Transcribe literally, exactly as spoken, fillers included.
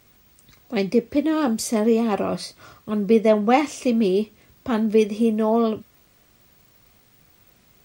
Mae'n dipyn o amser i aros, ond bydd e'n well i mi pan fydd hi'n ôl.